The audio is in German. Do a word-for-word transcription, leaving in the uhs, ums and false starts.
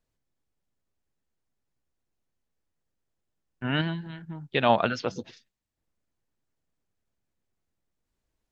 Mhm, mhm, mhm. Genau, alles, was